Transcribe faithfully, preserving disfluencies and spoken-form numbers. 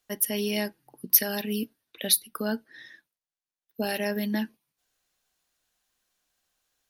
Ebatzaileak, kutsagarri plastikoak, parabenak...